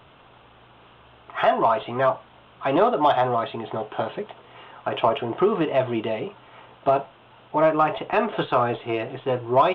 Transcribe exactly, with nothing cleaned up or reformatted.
Handwriting. Now, I know that my handwriting is not perfect. I try to improve it every day, but what I'd like to emphasize here is that writing